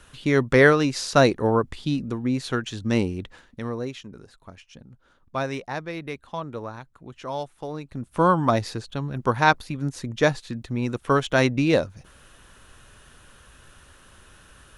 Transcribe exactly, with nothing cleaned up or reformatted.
here barely cite or repeat the researches made in relation to this question by the Abbé de Condillac, which all fully confirm my system and perhaps even suggested to me the first idea of it.